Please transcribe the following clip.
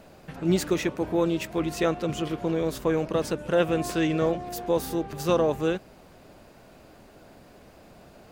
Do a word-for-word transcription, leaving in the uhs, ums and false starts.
Nisko się pokłonić policjantom, że wykonują swoją pracę prewencyjną w sposób wzorowy.